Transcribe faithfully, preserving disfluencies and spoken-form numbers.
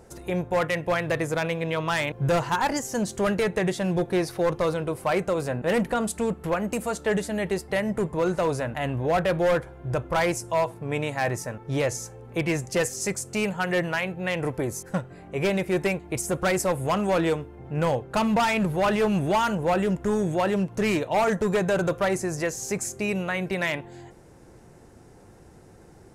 Important point that is running in your mind, the Harrison's twentieth edition book is four thousand to five thousand. When it comes to twenty-first edition, it is ten to twelve thousand. And what about the price of Mini Harrison? Yes, it is just one thousand six hundred ninety-nine rupees. Again, if you think it's the price of one volume, no. Combined volume one, volume two, volume three, all together the price is just one thousand six hundred ninety-nine.